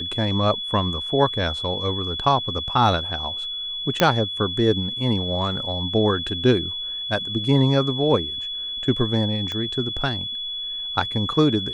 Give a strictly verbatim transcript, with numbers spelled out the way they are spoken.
came up from the forecastle over the top of the pilot house, which I had forbidden anyone on board to do at the beginning of the voyage to prevent injury to the paint. I concluded that